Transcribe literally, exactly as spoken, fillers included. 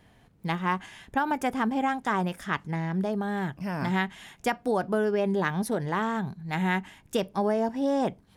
นะคะเพราะมันจะทำให้ร่างกายในขาดน้ำได้มากนะคะจะปวดบริเวณหลังส่วนล่างนะคะเจ็บอวัยวะเพศ